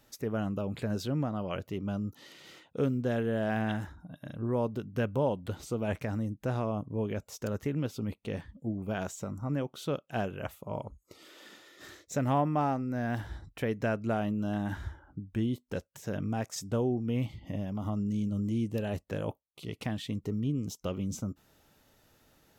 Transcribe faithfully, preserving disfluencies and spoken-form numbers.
i varenda omklädningsrum han har varit i, men under eh, Rod the Bod så verkar han inte ha vågat ställa till med så mycket oväsen. Han är också R F A. Sen har man eh, trade deadline eh, bytet eh, Max Domi, eh, man har Nino Niederreiter och eh, kanske inte minst av Vincent